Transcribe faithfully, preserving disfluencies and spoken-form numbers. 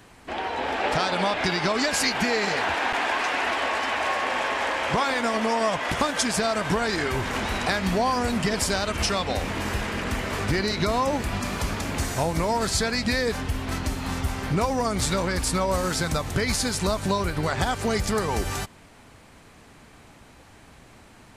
Tied him up. Did he go? Yes, he did. Brian O'Nora punches out of Abreu, and Warren gets out of trouble. Did he go? O'Nora said he did. No runs, no hits, no errors, and the bases left loaded. We're halfway through.